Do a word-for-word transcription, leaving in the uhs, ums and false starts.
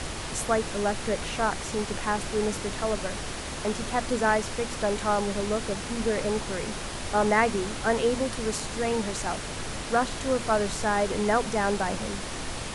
A slight electric shock seemed to pass through Mister Tulliver, and he kept his eyes fixed on Tom with a look of eager inquiry, while Maggie, unable to restrain herself, rushed to her father's side and knelt down by him.